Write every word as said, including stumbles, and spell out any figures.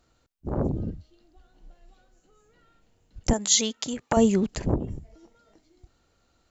таджики поют